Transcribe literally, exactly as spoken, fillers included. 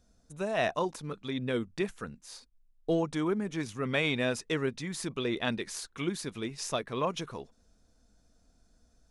there ultimately no difference? Or do images remain as irreducibly and exclusively psychological?